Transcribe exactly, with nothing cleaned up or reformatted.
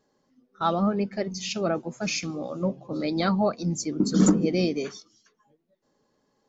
habaho n'ikarita ishobora gufasha umuntu kumenya aho inzibutso ziherereye